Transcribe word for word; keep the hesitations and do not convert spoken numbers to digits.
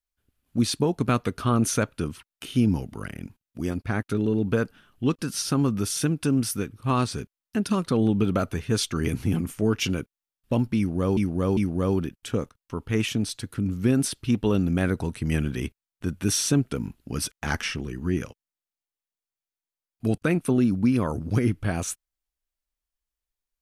We spoke about the concept of chemobrain. We unpacked it a little bit, looked at some of the symptoms that cause it, and talked a little bit about the history and the unfortunate bumpy road, road, road it took for patients to convince people in the medical community that this symptom was actually real. Well, thankfully, we are way past